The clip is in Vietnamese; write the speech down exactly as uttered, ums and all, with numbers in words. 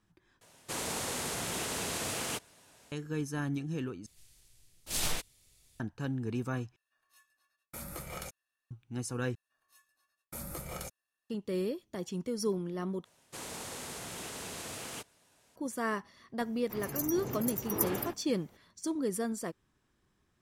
gây ra những hệ lụy bản thân người đi vay. Ngay sau đây, kinh tế, tài chính tiêu dùng là một quốc gia, đặc biệt là các nước có nền kinh tế phát triển, giúp người dân giải